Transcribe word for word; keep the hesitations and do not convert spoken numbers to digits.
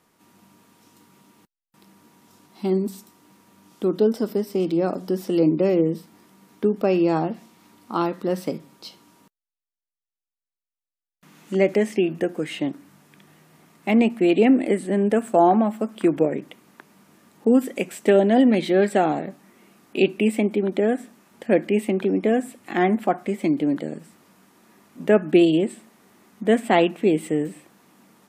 Hence, total surface area of the cylinder is two pi r, r plus h. Let us read the question. An aquarium is in the form of a cuboid, whose external measures are eighty centimeters, thirty centimeters and forty centimeters. The base, the side faces